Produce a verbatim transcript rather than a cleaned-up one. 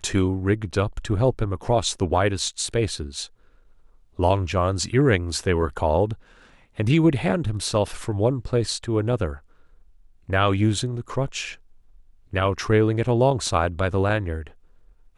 two rigged up to help him across the widest spaces. Long John's earrings, they were called, and he would hand himself from one place to another, now using the crutch, now trailing it alongside by the lanyard,